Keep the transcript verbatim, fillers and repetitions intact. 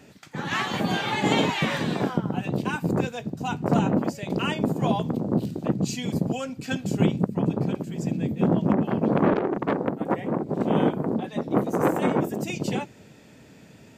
And then after the clap clap, you're saying, I'm from, and choose one country from the countries in the, in, on the board. Okay? Um, and then if it's the same as the teacher,